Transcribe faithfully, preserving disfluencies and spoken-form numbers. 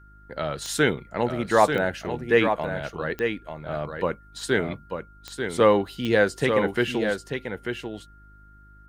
uh, soon. I don't think he dropped uh, an actual date on that, right? Date on that, uh, right? But soon, uh, but soon. So he has taken so officials. He has taken officials.